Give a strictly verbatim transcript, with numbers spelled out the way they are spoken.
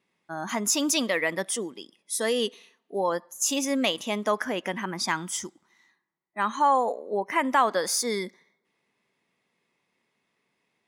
呃很亲近的人的助理，所以我其实每天都可以跟他们相处。然后我看到的是